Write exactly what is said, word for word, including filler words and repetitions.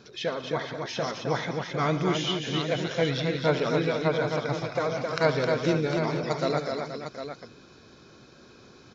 شعب واحد شعب واحد ما عندوش بيئة خارجية خارج على خارج على الثقافة تاعنا خارج على الدين حتى علاقة